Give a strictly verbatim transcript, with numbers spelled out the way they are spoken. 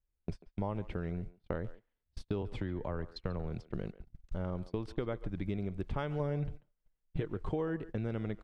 monitoring, sorry, still through our external instrument. Um, so let's go back to the beginning of the timeline, hit record, and then I'm going to